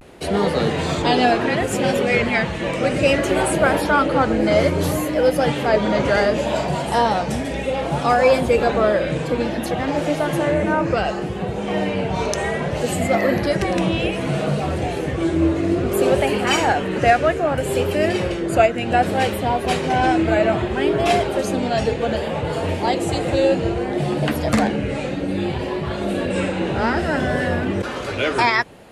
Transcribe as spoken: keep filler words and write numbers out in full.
It smells like I know, it kind of smells weird in here. We came to this restaurant called Nick's. It was like five minute drive. Um, Ari and Jacob are taking Instagram pictures outside right now, but this is what we're doing. Let's see what they have. They have like a lot of seafood, so I think that's why it smells like that, but I don't mind it. For someone that wouldn't like seafood, it's different. Uh-huh.